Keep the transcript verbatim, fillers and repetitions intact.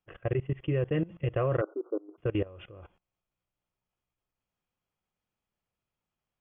jarri zizkidaten eta hor hartu zen historia osoa.